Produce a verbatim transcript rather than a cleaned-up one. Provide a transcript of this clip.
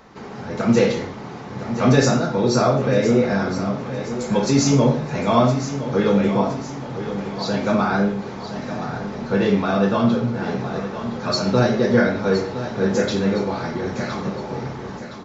感謝主，感謝神啦，保守俾誒牧師師母平安去到美國。雖然今晚佢哋唔係我哋當中，求神都係一樣去去藉住你嘅話語去教導我哋。